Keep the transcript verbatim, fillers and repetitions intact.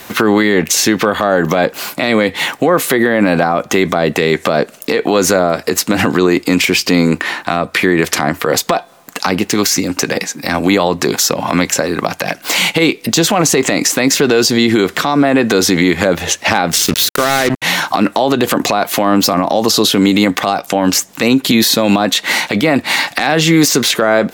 super weird, super hard. But anyway, we're figuring it out day by day. But it was uh, it's been a really interesting uh, period of time for us. But I get to go see him today. Yeah, we all do. So I'm excited about that. Hey, just want to say thanks. Thanks for those of you who have commented, those of you who have, have subscribed on all the different platforms, on all the social media platforms. Thank you so much. Again, as you subscribe,